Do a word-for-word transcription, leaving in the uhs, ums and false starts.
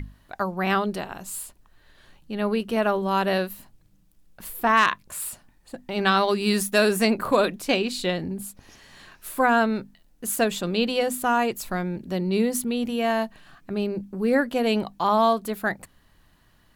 around us. You know, we get a lot of facts, and I'll use those in quotations, from social media sites, from the news media. I mean, we're getting all different